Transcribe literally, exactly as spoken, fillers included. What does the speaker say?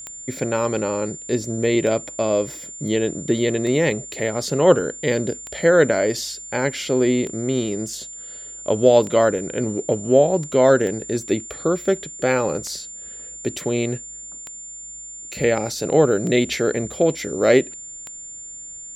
phenomenon is made up of yin, the yin and the yang, chaos and order. And paradise actually means a walled garden. And a walled garden is the perfect balance between chaos and order, nature and culture, right?